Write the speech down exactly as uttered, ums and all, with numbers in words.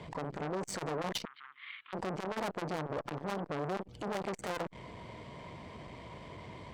il compromesso di Washington in continuare appoggiando a Juan Guaidó y el restaurante